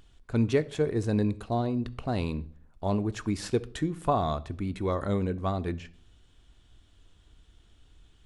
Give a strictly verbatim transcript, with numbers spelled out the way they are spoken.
Conjecture is an inclined plane on which we slip too far to be to our own advantage.